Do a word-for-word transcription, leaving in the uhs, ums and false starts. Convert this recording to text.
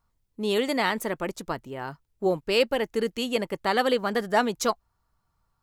நீ எழுதின ஆன்ஸர படிச்சு பாத்தியா? உன் பேப்பர திருத்தி எனக்கு தலைவலி வந்தது தான் மிச்சம்.